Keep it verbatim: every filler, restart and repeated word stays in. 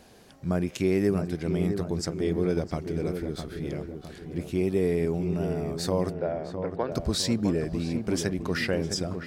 ma richiede un atteggiamento consapevole da parte della filosofia, richiede una sorta, per quanto possibile, di presa di coscienza